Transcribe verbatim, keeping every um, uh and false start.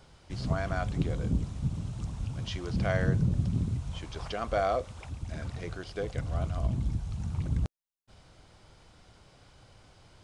He swam out to get it. When she was tired, she would just jump out and take her stick and run home.